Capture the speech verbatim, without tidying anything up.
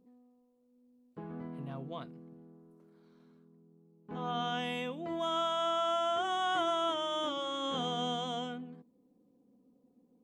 And now one. I won.